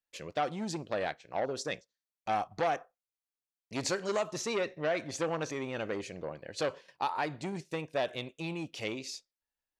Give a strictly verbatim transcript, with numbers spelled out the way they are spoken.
without using play action, all those things. Uh, but you'd certainly love to see it, right? You still want to see the innovation going there. So uh, I do think that in any case,